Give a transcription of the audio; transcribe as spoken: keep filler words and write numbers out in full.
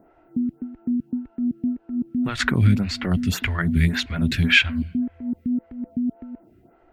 Let's go ahead and start the story-based meditation.